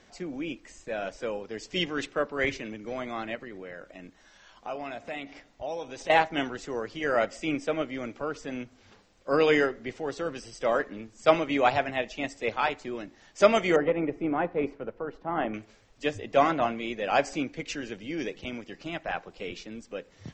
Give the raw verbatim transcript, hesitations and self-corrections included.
two weeks. Uh, so there's feverish preparation been going on everywhere. And I want to thank all of the staff members who are here. I've seen some of you in person earlier before services start, and some of you I haven't had a chance to say hi to, and some of you are getting to see my face for the first time. Just it dawned on me that I've seen pictures of you that came with your camp applications, but